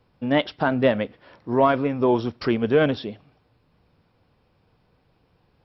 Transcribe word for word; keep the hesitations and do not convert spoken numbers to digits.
next pandemic rivaling those of pre-modernity.